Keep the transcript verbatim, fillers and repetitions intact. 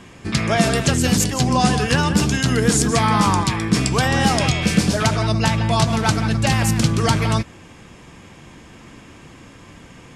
Well, if just in school all you learn to do is rock. Well, they rock on the blackboard, they rock on the desk, they're rocking on